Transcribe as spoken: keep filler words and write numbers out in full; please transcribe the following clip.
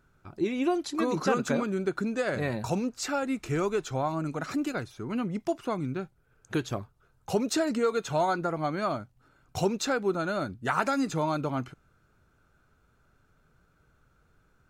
이런 측면이 그, 있지 않을까요? 그런 측면이 있는데 근데 네. 검찰이 개혁에 저항하는 건 한계가 있어요. 왜냐하면 입법 사항인데. 그렇죠. 검찰 개혁에 저항한다고 하면 검찰보다는 야당이 저항한다고 하는 표...